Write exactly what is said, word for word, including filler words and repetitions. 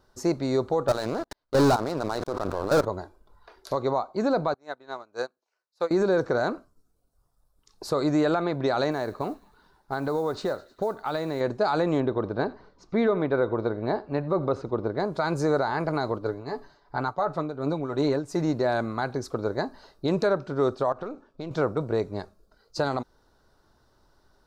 CPU board align எல்லாமே இந்த micro கண்ட்ரோலரில் இருக்குங்க. ஓகேவா? இதில் பார்த்தீங்க அப்படின்னா வந்து ஸோ இதில் இருக்கிற ஸோ இது எல்லாமே இப்படி அலைன் ஆகிருக்கும். அண்ட் ஓவர் ஷியர் போர்ட் அலைனை எடுத்து அலைன் யூனிட் கொடுத்துட்டேன், ஸ்பீடோமீட்டரை கொடுத்துருக்குங்க, நெட்வொர்க் பஸ் கொடுத்துருக்கேன், transceiver antenna கொடுத்துருக்குங்க. And apart from that வந்து உங்களுடைய எல்சிடி டே மேட்ரிக்ஸ் கொடுத்துருக்கேன், interrupt to throttle, interrupt to பிரேக்குங்க. சரி, நம்ம